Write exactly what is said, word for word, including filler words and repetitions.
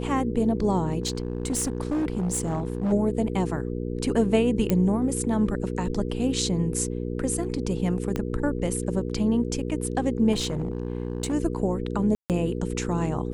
had been obliged to seclude himself more than ever, to evade the enormous number of applications presented to him for the purpose of obtaining tickets of admission to the court on the day of trial.